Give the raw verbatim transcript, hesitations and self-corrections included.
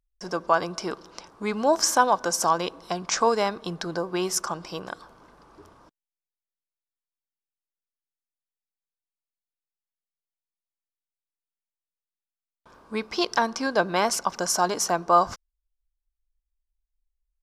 to the boiling tube. Remove some of the solid and throw them into the waste container. Repeat until the mass of the solid sample